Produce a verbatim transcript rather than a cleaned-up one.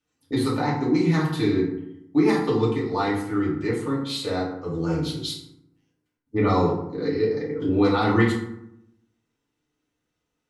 is the fact that we have to, we have to look at life through a different set of lenses. You know, when I reach